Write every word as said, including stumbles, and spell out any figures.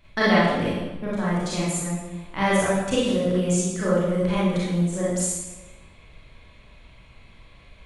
"Undoubtedly," replied the Chancellor, as articulately as he could with a pen between his lips.